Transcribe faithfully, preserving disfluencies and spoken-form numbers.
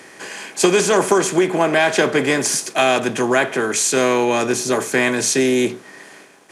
So this is our first week one matchup against uh, the Director. So uh, this is our fantasy